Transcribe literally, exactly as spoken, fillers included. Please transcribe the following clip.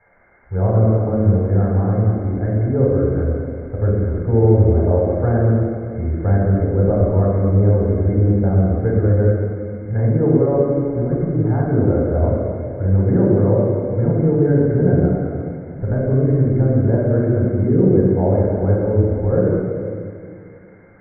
We all know someone who in our minds is the ideal person, a person in school who has all the friends, these friends who can live up a gourmet meal with ingredients down in the refrigerator. In an ideal world, we like to be happy with ourselves, but in the real world, we don't feel we are good enough. The best solution to becoming the best version of you with all your foibles and quirks